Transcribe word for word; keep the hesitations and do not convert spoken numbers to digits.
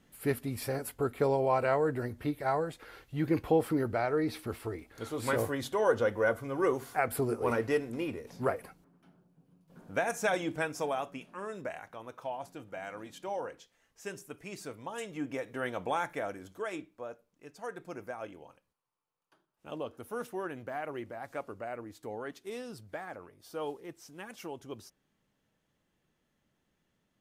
fifty cents per kilowatt hour during peak hours, you can pull from your batteries for free. This was my so, free storage I grabbed from the roof. Absolutely. When I didn't need it. Right. That's how you pencil out the earn back on the cost of battery storage. Since the peace of mind you get during a blackout is great, but it's hard to put a value on it. Now look, the first word in battery backup or battery storage is battery, so it's natural to obsess